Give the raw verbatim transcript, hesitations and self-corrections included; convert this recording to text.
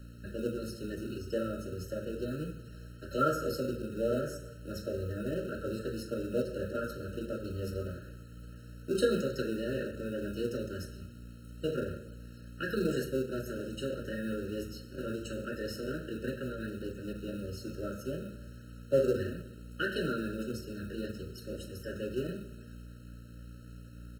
احنا جبنا sistematiki vzdelávacie stratégiami a klas osobitný dôraz na spolu námer ako východiskový bod pre prácu na prípadných nezhodách. Účelom tohto videa je odpovedať na tieto otázky. Poprvé, ako môže spolupráca rodičov a trénerov viesť rodičov agresora pri prekonávaní tejto nepríjemnej situácie? Po druhé, aké máme možnosti na prijatie spoločnej stratégie?